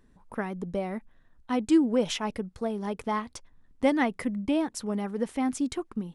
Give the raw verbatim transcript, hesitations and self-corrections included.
cried the bear. "I do wish I could play like that. Then I could dance whenever the fancy took me."